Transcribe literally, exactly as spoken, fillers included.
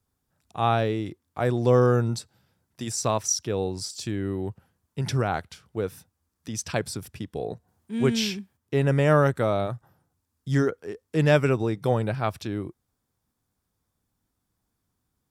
I I learned these soft skills to interact with these types of people, mm. which in America, you're inevitably going to have to